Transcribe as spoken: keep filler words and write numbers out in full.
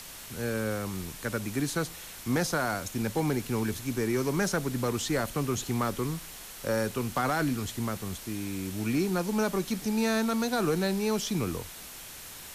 ε, κατά την κρίση σας, μέσα στην επόμενη κοινοβουλευτική περίοδο, μέσα από την παρουσία αυτών των σχημάτων, ε, των παράλληλων σχημάτων στη Βουλή, να δούμε να προκύπτει μια, ένα μεγάλο, ένα ενιαίο σύνολο.